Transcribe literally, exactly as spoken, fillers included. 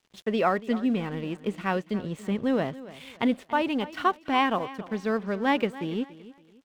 for the Arts and Humanities is housed in East Saint Louis, and it's fighting a tough battle to preserve her legacy